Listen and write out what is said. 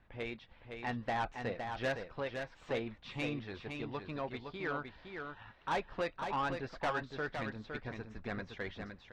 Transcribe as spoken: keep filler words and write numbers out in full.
page, page and that's and it. That's just it. click just Save Changes. Save if you're looking, over, if you're looking here, over here, I click I on click Discovered on Search Engines because it's a demonstration.